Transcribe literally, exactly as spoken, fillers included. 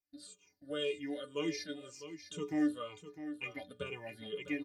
where your emotions took over and got the better of you. Again,